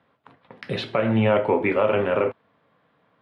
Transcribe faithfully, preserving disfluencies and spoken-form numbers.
Espainiako Bigarren Errepublikaren